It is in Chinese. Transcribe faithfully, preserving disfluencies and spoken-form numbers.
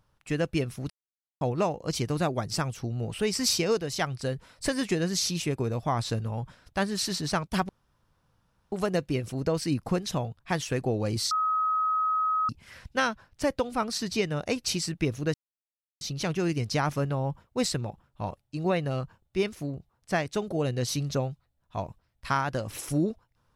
觉得蝙蝠丑陋，而且都在晚上出没，所以是邪恶的象征，甚至觉得是吸血鬼的化身哦。但是事实上，大部分的蝙蝠都是以昆虫和水果为食。那在东方世界呢，诶，其实蝙蝠的形象就有一点加分哦。为什么？哦，因为呢，蝙蝠在中国人的心中，哦，它的福